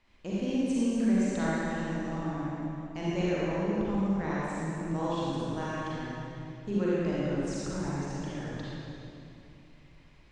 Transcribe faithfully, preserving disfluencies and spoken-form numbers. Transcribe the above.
If he had seen Chris darkening the barn, and there rolling upon the grass in convulsions of laughter, he would have been both surprised and hurt.